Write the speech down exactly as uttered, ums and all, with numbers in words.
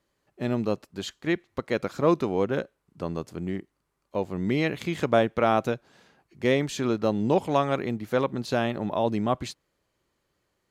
En omdat de scriptpakketten groter worden, dan dat we nu over meer gigabyte praten, games zullen dan nog langer in development zijn om al die mapjes